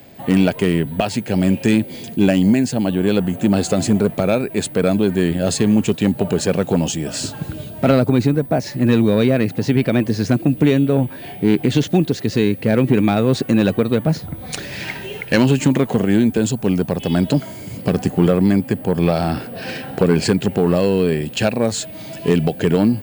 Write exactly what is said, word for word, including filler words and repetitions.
en la que básicamente la inmensa mayoría de las víctimas están sin reparar, esperando desde hace mucho tiempo pues ser reconocidas. Para la Comisión de Paz en el Guaviare específicamente, ¿se están cumpliendo eh, esos puntos que se quedaron firmados en el acuerdo de paz? Hemos hecho un recorrido intenso por el departamento, particularmente por, la, por el centro poblado de Charras, el Boquerón,